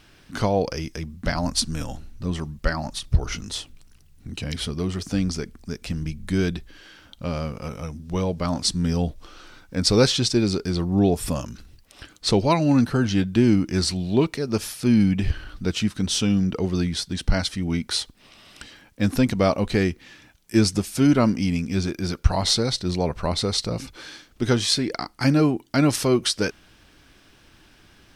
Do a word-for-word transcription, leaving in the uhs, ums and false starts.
call a, a balanced meal. Those are balanced portions. Okay, so those are things that, that can be good, uh, a, a well-balanced meal. And so that's just it as a, as a rule of thumb. So what I want to encourage you to do is look at the food that you've consumed over these, these past few weeks and think about, okay, is the food I'm eating, is it is it processed? Is a lot of processed stuff? Because you see, I know I know folks that